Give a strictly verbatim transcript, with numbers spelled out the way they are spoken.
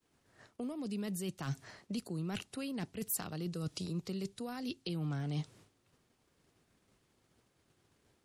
Un uomo di mezza età, di cui Mark Twain apprezzava le doti intellettuali e umane.